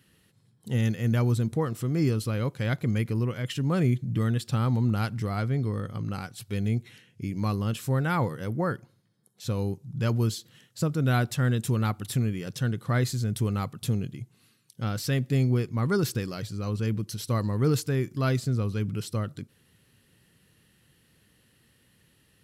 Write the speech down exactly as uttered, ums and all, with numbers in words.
And and that was important for me. I was like, okay, I can make a little extra money during this time. I'm not driving or I'm not spending, eating my lunch for an hour at work. So that was something that I turned into an opportunity. I turned a crisis into an opportunity. Uh, same thing with my real estate license. I was able to start my real estate license. I was able to start the